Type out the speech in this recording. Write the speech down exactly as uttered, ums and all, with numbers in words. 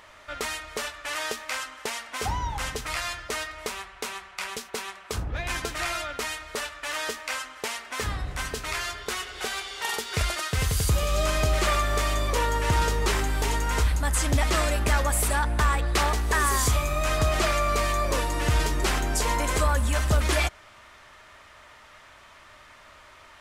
마침내 우리가 왔어 I O I Before you forget